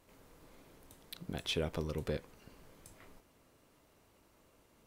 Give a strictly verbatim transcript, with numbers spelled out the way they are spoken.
match it up a little bit.